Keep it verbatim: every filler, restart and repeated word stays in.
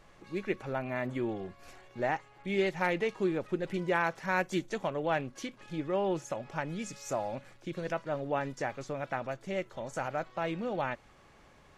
วิกฤตพลังงานอยู่และ วี โอ เอ ไทยได้คุยกับคุณอภิญญาทาจิตเจ้าของรางวัล Tip Hero สองพันยี่สิบสองที่เพิ่งได้รับรางวัลจากกระทรวงการต่างประเทศของสหรัฐไปเมื่อวาน